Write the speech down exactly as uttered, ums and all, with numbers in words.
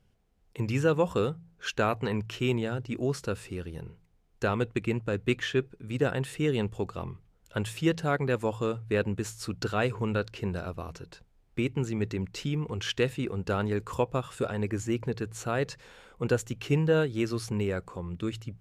In dieser Woche starten in Kenia die Osterferien. Damit beginnt bei Big Ship wieder ein Ferienprogramm. An vier Tagen der Woche werden bis zu dreihundert Kinder erwartet. Beten Sie mit dem Team und Steffi und Daniel Kroppach für eine gesegnete Zeit und dass die Kinder Jesus näher kommen durch die